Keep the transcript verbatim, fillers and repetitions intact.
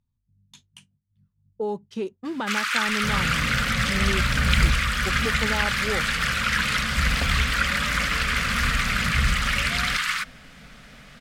Oke mgbanaka anụmanụ dị n'etiti okpokoro abụọ.